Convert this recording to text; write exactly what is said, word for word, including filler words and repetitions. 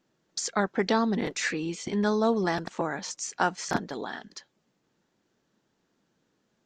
Cypress are predominant trees in the lowland forests of Sundaland.